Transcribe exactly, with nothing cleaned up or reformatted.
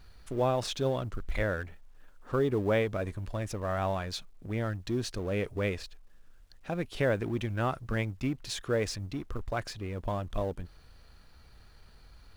While still unprepared, hurried away by the complaints of our allies, we are induced to lay it waste. Have a care that we do not bring deep disgrace and deep perplexity upon Peloponnese.